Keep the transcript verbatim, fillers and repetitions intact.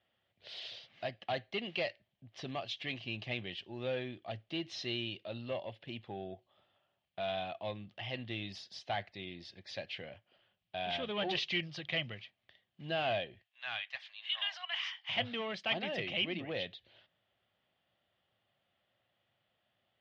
I I didn't get to much drinking in Cambridge, although I did see a lot of people uh, on hen do's, stag do's, et cetera. Um, you sure they weren't all... just students at Cambridge? No, no, definitely not. You guys on a hen do or a stag do to Cambridge? Really weird.